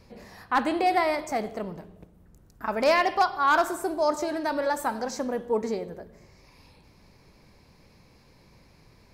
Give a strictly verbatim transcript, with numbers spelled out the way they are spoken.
അതിൻ്റെതായ ചരിത്രമുണ്ട്. അവിടെയാണ് ഇപ്പോൾ ആർ എസ് എസും പോർച്ചുഗലും തമ്മിലുള്ള സംഘർഷം റിപ്പോർട്ട് ചെയ്യുന്നത്.